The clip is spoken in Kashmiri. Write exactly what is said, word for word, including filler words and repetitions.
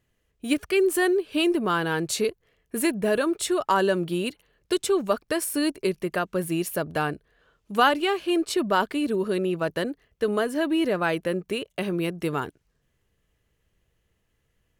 یِتھ کٔنۍ زَن ہیٚنٛدۍ مانان چھِ زِ دھرم چھُ عالمگیٖر تہٕ چھُ وقتس سۭتۍ ارتقا پذیٖر سپدان، واریاہ ہیٚنٛدۍ چھِ باقٕے روحٲنی وتن تہٕ مذہبی رٮ۪وایتن تہِ اہمیت دِوان۔